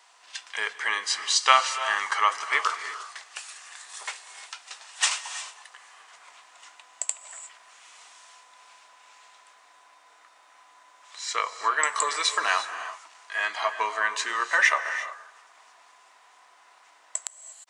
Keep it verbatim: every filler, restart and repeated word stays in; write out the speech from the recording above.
It printed some stuff and cut off the paper. So, we're going to close this for now, and hop over into Repair Shopper.